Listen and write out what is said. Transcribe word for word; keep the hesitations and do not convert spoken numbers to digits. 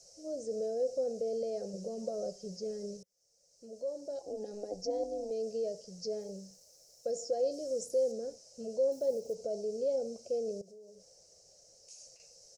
zimewekwa mbele ya mgomba wa kijani. Mgomba una majani mengi ya kijani. Waswahili husema mgomba ni kupalilia mke ni nguo.